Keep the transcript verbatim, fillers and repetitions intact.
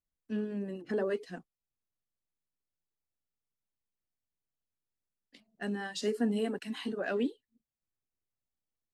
مم، من حلاوتها. انا شايفه ان هي مكان حلو قوي.